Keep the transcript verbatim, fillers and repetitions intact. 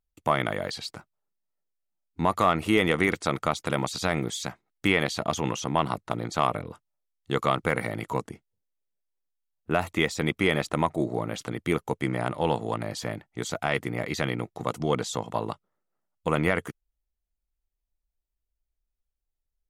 painajaisesta. Makaan Hien ja Virtsan kastelemassa sängyssä pienessä asunnossa Manhattanin saarella, joka on perheeni koti. Lähtiessäni pienestä makuuhuoneestani pilkkopimeään olohuoneeseen, jossa äitini ja isäni nukkuvat vuodessohvalla, olen järkyttynyt.